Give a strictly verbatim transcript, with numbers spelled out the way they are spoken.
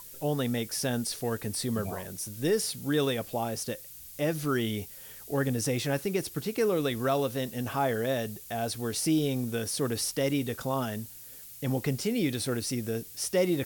only makes sense for consumer yeah. brands. This really applies to every organization. I think it's particularly relevant in higher ed as we're seeing the sort of steady decline, and we'll continue to sort of see the steady